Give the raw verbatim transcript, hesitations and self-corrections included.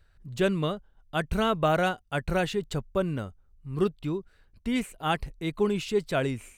जन्म अठरा बारा अठराशे छप्पन्न, मृत्यू तीस आठ एकोणीसशे चाळीस